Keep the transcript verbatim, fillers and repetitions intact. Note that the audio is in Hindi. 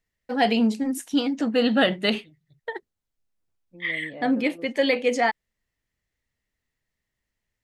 अब अरेंजमेंट्स किए हैं तो बिल भर दे। नहीं हम ऐसा गिफ्ट भी तो तो लेके जा